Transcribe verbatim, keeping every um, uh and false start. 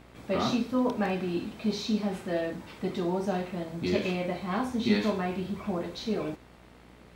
But right. she thought maybe, because she has the, the doors open yes. to air the house, and she yes. thought maybe he caught a chill.